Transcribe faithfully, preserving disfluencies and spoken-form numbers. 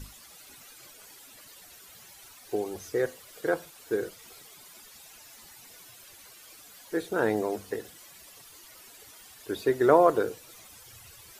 Hon ser trött ut. Lyssna en gång till. Du ser glad ut.